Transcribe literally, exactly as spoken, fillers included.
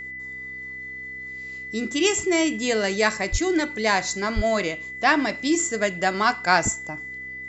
интересное дело я хочу на пляж на море там описывать дома каста